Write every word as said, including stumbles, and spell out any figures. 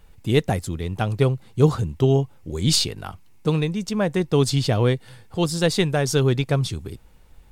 在大自然当中有很多危险啊。当然你现在在都市社会或是在现代社会你感受不